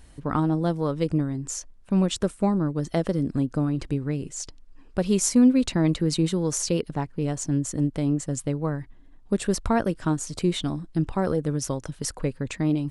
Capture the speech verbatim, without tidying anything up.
were on a level of ignorance from which the former was evidently going to be raised. But he soon returned to his usual state of acquiescence in things as they were, which was partly constitutional and partly the result of his Quaker training.